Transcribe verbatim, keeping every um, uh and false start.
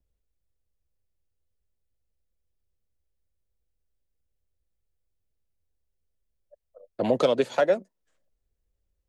طب ممكن اضيف حاجه؟